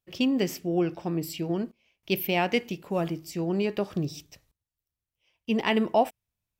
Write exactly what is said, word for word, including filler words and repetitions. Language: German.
Kindeswohlkommission gefährdet die Koalition jedoch nicht. In einem offenen